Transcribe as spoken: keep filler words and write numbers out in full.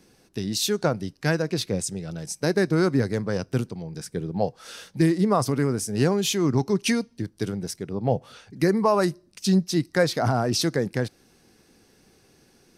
でいっしゅうかんでいっかいだけしか休みがないです。だいたい土曜日は現場やってると思うんですけれども、で今それをですねよんしゅうろくきゅうって言ってるんですけれども、現場はいちにちいっかいしかあいっしゅうかんいっかいしか